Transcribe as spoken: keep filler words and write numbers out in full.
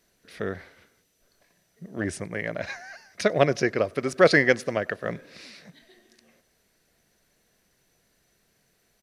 for recently, and I don't want to take it off, but it's brushing against the microphone.